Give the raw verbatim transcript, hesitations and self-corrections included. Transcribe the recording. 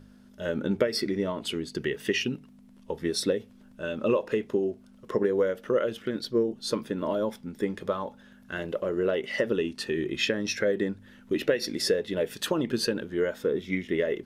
Um, and basically the answer is to be efficient, obviously. Um, a lot of people are probably aware of Pareto's principle, something that I often think about and I relate heavily to exchange trading, which basically said, you know, for twenty percent of your effort is usually eighty